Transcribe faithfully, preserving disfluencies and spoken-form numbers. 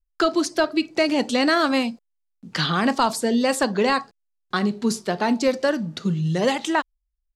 पुस्तक विकतें घेतलें ना हांवें. घाण फाफसल्ल्या सगळ्याक आनी पुस्तकांचेर तर धुल्ल दाटला.